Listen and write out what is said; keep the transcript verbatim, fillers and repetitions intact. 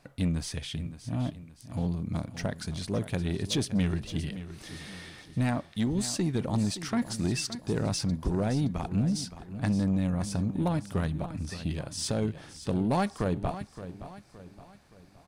in the session. Right? All of the tracks are just located here. It's just mirrored here. Now, you will see that on this tracks list, there are some grey buttons, and then there are some light grey buttons here. So the light grey button